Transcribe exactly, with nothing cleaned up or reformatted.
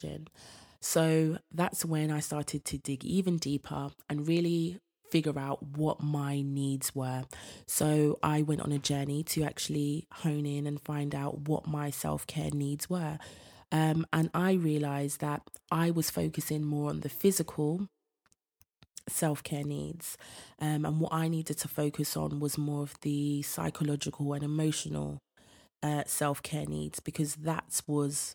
So that's when I started to dig even deeper and really figure out what my needs were. So I went on a journey to actually hone in and find out what my self-care needs were. Um, and I realized that I was focusing more on the physical self-care needs. Um, and what I needed to focus on was more of the psychological and emotional uh, self-care needs, because that was